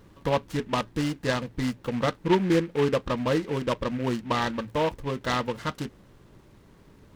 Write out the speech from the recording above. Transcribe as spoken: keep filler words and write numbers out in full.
ตอดเจ็ดบาทตีแตงปีกำรัดรุ่มเมียนโอยดับประไมโอยดับประมวยบานบรรทอกทวยกาบังคับจิต